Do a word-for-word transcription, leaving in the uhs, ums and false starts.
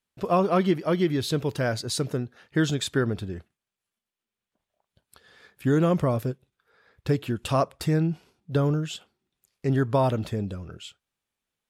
I'll, I'll give you, I'll give you a simple task as something. Here's an experiment to do. If you're a nonprofit, take your top ten donors and your bottom ten donors.